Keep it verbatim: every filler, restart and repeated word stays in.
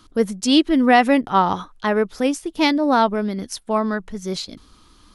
With deep and reverent awe, I replaced the candelabrum in its former position.